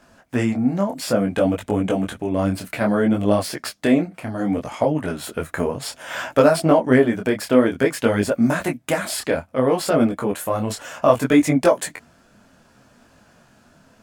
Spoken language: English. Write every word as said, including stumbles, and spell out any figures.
The not-so-indomitable, indomitable Lions of Cameroon in the last sixteen. Cameroon were the holders, of course. But that's not really the big story. The big story is that Madagascar are also in the quarterfinals after beating Doctor